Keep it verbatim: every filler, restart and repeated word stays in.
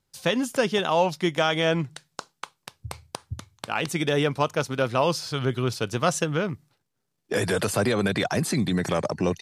Fensterchen aufgegangen. Der Einzige, der hier im Podcast mit Applaus begrüßt wird. Sebastian Wilm. Ja, das seid ihr aber nicht die Einzigen, die mir gerade applaudieren.